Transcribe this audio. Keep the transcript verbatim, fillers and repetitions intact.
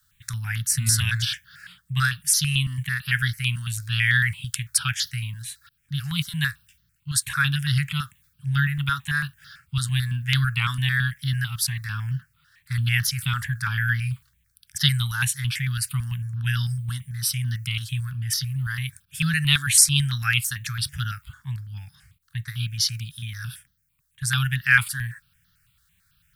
the lights and mm-hmm. such. But seeing that everything was there and he could touch things, the only thing that was kind of a hiccup learning about that was when they were down there in the Upside Down and Nancy found her diary saying the last entry was from when Will went missing, the day he went missing, right? He would have never seen the lights that Joyce put up on the wall, like the A, B, C, D, E, F, because that would have been after